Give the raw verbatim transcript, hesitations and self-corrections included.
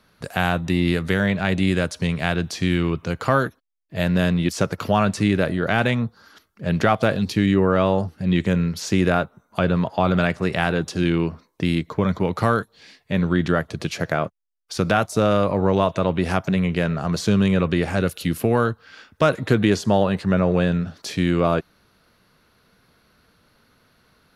add the variant I D that's being added to the cart, and then you set the quantity that you're adding and drop that into U R L, and you can see that item automatically added to the quote unquote cart and redirected to checkout. So that's a, a rollout that'll be happening again. I'm assuming it'll be ahead of Q four, but it could be a small incremental win to uh,